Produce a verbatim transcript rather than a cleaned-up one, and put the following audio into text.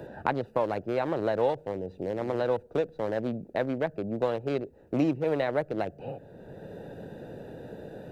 I just felt like, yeah, I'm gonna let off on this, man. I'm gonna let off clips on every every record. You're gonna hear, leave hearing that record like, damn.